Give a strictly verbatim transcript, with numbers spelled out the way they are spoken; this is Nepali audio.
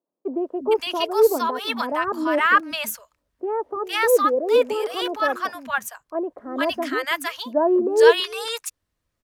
देखेको सबैभन्दा खराब मेस हो। त्यहाँ सधैँ धेरै पर्खनु पर्छ अनि खाना चाहिँ जहिल्यै